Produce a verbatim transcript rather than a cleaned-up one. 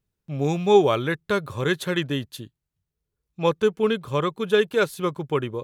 ମୁଁ ମୋ' ୱାଲେଟଟା ଘରେ ଛାଡ଼ି ଦେଇଚି । ମତେ ପୁଣି ଘରକୁ ଯାଇକି ଆସିବାକୁ ପଡ଼ିବ ।